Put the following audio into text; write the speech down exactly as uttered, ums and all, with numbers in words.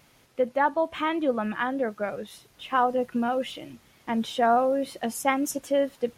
The double pendulum undergoes chaotic motion and shows a sensitive